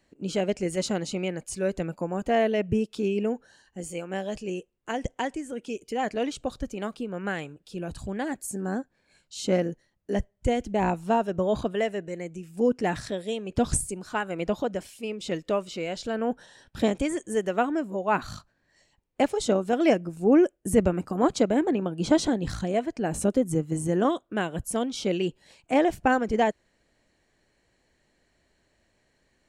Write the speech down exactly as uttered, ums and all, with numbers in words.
נשאבת לזה שאנשים ינצלו את המקומות האלה בי כאילו, אז היא אומרת לי, אל, אל תזרקי, את יודעת, לא לשפוך את התינוק עם המים, כאילו התכונה עצמה של לתת באהבה וברוחב לב ובנדיבות לאחרים, מתוך שמחה ומתוך עודפים של טוב שיש לנו, מבחינתי זה, זה דבר מבורך. איפה שעובר לי הגבול, זה במקומות שבהם אני מרגישה שאני חייבת לעשות את זה, וזה לא מהרצון שלי. אלף פעם, את יודעת,